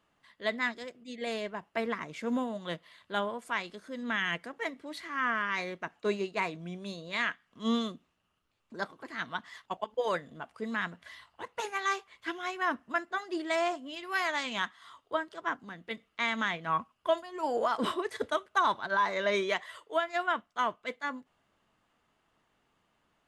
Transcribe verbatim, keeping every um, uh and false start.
แล้วนางก็ดีเลย์แบบไปหลายชั่วโมงเลยแล้วไฟก็ขึ้นมาก็เป็นผู้ชายแบบตัวใหญ่ๆมีหมีอ่ะอืมแล้วเขาก็ถามว่าเขาก็บ่นแบบขึ้นมาแบบว่าเป็นอะไรทำไมแบบมันต้องดีเลย์อย่างนี้ด้วยอะไรอย่างเงี้ยอ้วนก็แบบเหมือนเป็นแอร์ใหม่เนาะก็ไม่รู้อะว่าจะต้องตอบอะไรอะไรอย่างเงี้ยอ้วนก็แบบตอบไปตาม